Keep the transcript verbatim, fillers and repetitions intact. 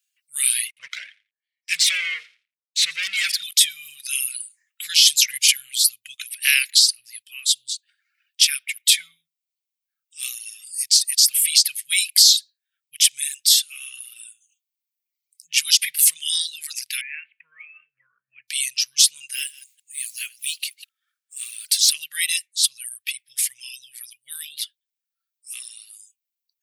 Right. Okay. And so, so then you have to go to the Christian scriptures, the book of Acts of the Apostles, chapter two. Uh, it's it's the Feast of Weeks, which meant uh, Jewish people from all over the diaspora were, would be in Jerusalem that you know that week uh, to celebrate it. So there were people from all over the world. Uh,